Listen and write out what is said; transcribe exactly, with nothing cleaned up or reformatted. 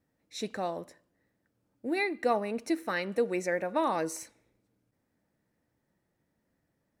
she called. "We're going to find the Wizard of Oz."